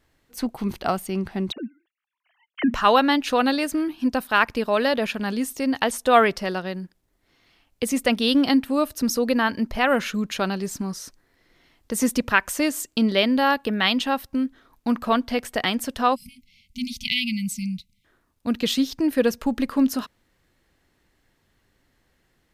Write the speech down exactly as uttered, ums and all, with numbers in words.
Zukunft aussehen könnte. Empowerment Journalism hinterfragt die Rolle der Journalistin als Storytellerin. Es ist ein Gegenentwurf zum sogenannten Parachute-Journalismus. Das ist die Praxis, in Länder, Gemeinschaften und Kontexte einzutauchen, die nicht die eigenen sind, und Geschichten für das Publikum zu